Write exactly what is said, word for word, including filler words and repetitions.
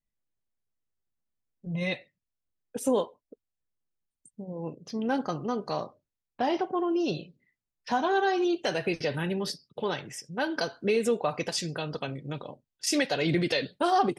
ね。そう。そう、そのなんか、なんか、台所に、皿洗いに行っただけじゃ何もし来ないんですよ。なんか冷蔵庫開けた瞬間とかになんか閉めたらいるみたいな。ああみ